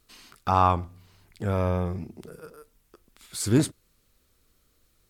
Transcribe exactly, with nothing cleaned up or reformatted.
A uh, svým